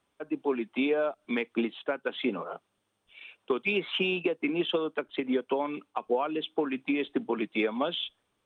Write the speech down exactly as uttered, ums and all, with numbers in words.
την πολιτεία με κλειστά τα σύνορα. Το τι ισχύει για την είσοδο ταξιδιωτών από άλλες πολιτείες στην πολιτεία μας